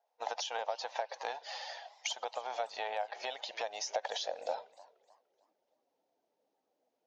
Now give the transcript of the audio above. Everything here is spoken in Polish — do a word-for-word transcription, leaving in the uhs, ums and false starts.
wytrzymywać efekty, przygotowywać je jak wielki pianista crescenda.